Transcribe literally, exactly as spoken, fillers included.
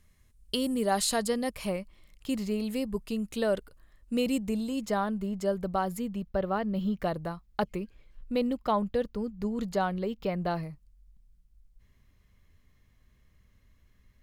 ਇਹ ਨਿਰਾਸ਼ਾਜਨਕ ਹੈ ਕੀ ਰੇਲਵੇ ਬੁਕਿੰਗ ਕਲਰਕ ਮੇਰੀ ਦਿੱਲੀ ਜਾਣ ਦੀ ਜਲਦਬਾਜ਼ੀ ਦੀ ਪਰਵਾਹ ਨਹੀਂ ਕਰਦਾ ਅਤੇ ਮੈਨੂੰ ਕਾਊਂਟਰ ਤੋਂ ਦੂਰ ਜਾਣ ਲਈ ਕਹਿੰਦਾ ਹੈ।